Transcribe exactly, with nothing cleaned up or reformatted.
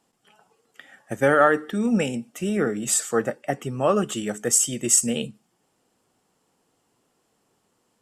There are two main theories for the etymology of the city's name.